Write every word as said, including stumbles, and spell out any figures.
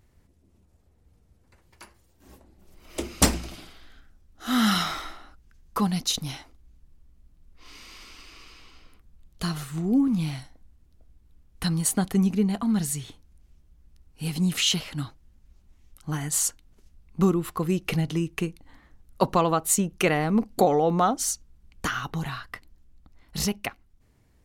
Konečně. Ta vůně, ta mě snad nikdy neomrzí. Je v ní všechno. Les, borůvkový knedlíky, opalovací krém, kolomas, táborák, řeka.